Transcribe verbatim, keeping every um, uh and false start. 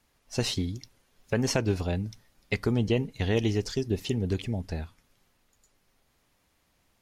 Sa fille, Vanessa Devraine, est comédienne et réalisatrice de films documentaires.